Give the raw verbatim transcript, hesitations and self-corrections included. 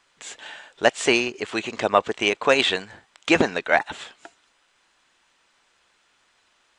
Let's see if we can come up with the equation given the graph.